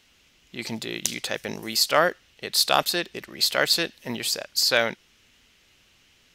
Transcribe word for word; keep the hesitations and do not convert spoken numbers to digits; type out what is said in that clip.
you can do, you type in restart, it stops it, it restarts it, and you're set. So